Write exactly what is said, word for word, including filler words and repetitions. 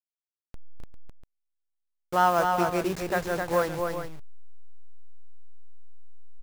Слава, ты горишь как огонь.